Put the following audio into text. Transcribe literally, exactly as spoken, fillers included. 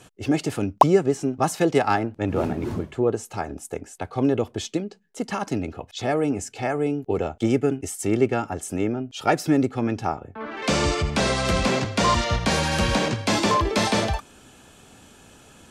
Ich möchte von dir wissen, was fällt dir ein, wenn du an eine Kultur des Teilens denkst? Da kommen dir doch bestimmt Zitate in den Kopf. Sharing is caring oder Geben ist seliger als Nehmen. Schreib's mir in die Kommentare.